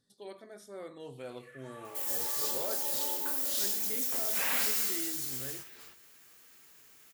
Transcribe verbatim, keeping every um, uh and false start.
coloca nessa novela com o Lancelot, mas ninguém sabe que é ele mesmo, né?